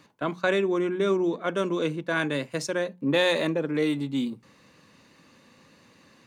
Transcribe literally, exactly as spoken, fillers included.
Tamxarit woni lewru adandu e hitande hesre nde e nder leydi ndi